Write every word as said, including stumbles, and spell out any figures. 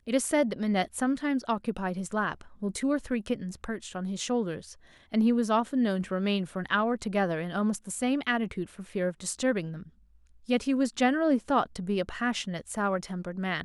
It is said that Manette sometimes occupied his lap, while two or three kittens perched on his shoulders, and he was often known to remain for an hour together in almost the same attitude for fear of disturbing them. Yet he was generally thought to be a passionate, sour-tempered man.